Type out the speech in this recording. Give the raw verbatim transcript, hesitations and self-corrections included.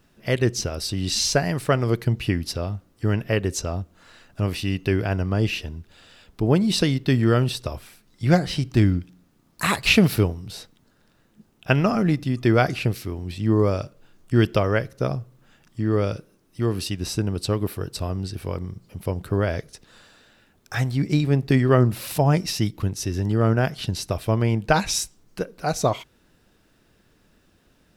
Editor. So you sat in front of a computer, you're an editor, and obviously you do animation. But when you say you do your own stuff, you actually do action films. And not only do you do action films, you're a you're a director, you're a you're obviously the cinematographer at times, if I'm if I'm correct. And you even do your own fight sequences and your own action stuff. I mean, that's that's a